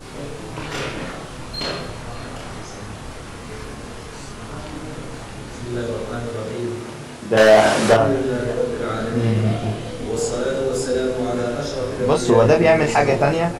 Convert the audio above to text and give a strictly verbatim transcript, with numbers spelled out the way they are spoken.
ده ده بص هو ده بيعمل حاجة تانية.